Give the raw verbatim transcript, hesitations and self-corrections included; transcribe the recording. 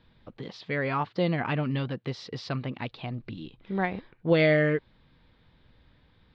this very often, or I don't know that this is something I can be. Right. Where